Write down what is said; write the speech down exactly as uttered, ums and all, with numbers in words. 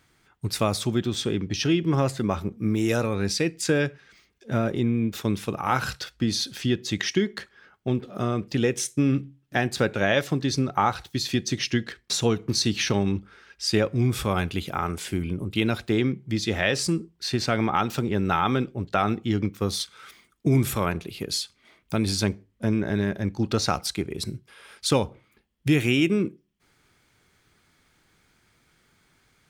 Und zwar so, wie du es soeben beschrieben hast. Wir machen mehrere Sätze äh, in, von, von acht bis vierzig Stück. Und äh, die letzten eins, zwei, drei von diesen acht bis vierzig Stück sollten sich schon sehr unfreundlich anfühlen. Und je nachdem, wie sie heißen, sie sagen am Anfang ihren Namen und dann irgendwas Unfreundliches. Dann ist es ein, ein, eine, ein guter Satz gewesen. So, wir reden